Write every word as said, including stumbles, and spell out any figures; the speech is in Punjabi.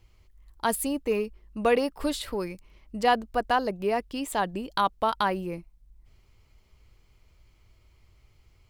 ਅਸੀਂ ਤੇ ਬੜੇ ਖੁਸ਼ ਹੋਏ ਜਦ ਪਤਾ ਲੱਗਿਆ ਕੀ ਸਾਡੀ ਆਪਾ ਆਈ ਏ.